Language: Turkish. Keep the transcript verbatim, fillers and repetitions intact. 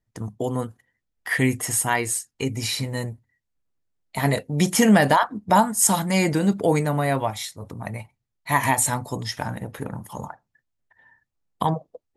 Onun criticize edişinin, yani bitirmeden ben sahneye dönüp oynamaya başladım hani. He he sen konuş ben yapıyorum falan.